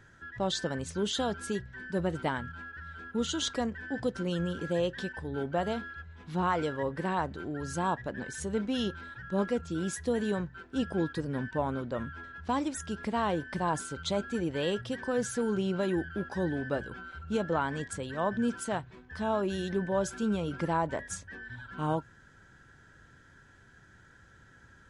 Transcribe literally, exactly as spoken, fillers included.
Poštovani slušaoci, dobar dan. Ušuškan u kotlini reke Kolubare, Valjevo, grad u zapadnoj Srbiji, bogat je istorijom i kulturnom ponudom. Valjevski kraj krase četiri reke koje se ulivaju u Kolubaru, Jablanica i Obnica, kao i Ljubostinja i Gradac, a